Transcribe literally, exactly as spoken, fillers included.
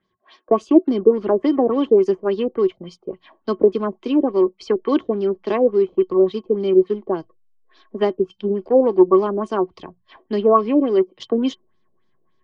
Кассетный был в разы дороже из-за своей точности, но продемонстрировал все тот же неустраивающий положительный результат. Запись к гинекологу была на завтра, но я уверилась, что ничто